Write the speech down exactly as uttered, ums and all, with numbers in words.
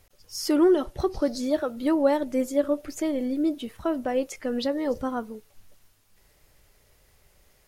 Selon leur propre dire, BioWare désire repousser les limites du Frostbite comme jamais auparavant.